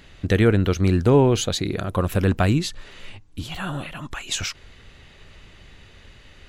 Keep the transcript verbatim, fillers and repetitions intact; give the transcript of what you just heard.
interior en dos mil dos, así, a conocer el país, y era, era un país oscuro.